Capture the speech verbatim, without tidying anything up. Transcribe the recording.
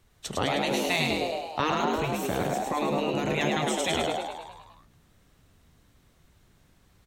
Tra'n ei lle ar y priffordd rhwng Hwngari ac Awstria.